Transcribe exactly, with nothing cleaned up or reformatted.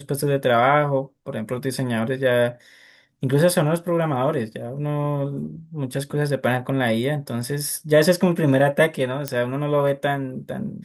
puestos de trabajo, por ejemplo, los diseñadores ya, incluso son los programadores, ya uno, muchas cosas se pasan con la I A, entonces ya ese es como el primer ataque, ¿no? O sea, uno no lo ve tan, tan